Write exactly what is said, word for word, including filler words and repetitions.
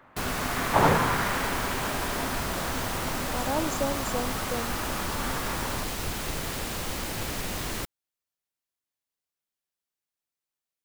Арам зам зам зам.